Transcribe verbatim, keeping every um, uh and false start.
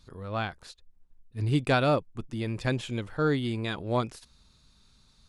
relaxed, and he got up with the intention of hurrying at once